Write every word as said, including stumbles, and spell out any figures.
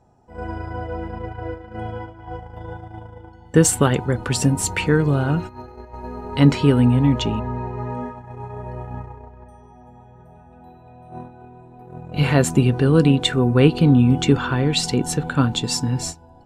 This light represents pure love and healing energy. It has the ability to awaken you to higher states of consciousness